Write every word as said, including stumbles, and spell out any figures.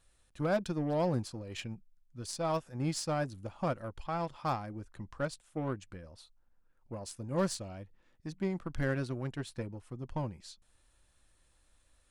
To add to the wall insulation, the south and east sides of the hut are piled high with compressed forage bales, whilst the north side is being prepared as a winter stable for the ponies.